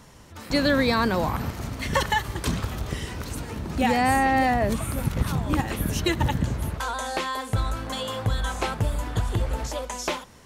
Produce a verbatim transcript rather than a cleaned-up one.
Do the Rihanna walk. Yes. Yes. Yes. Yes.